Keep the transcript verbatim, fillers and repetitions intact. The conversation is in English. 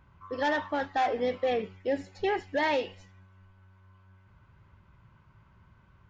We gotta put that in the bin, it's too straight.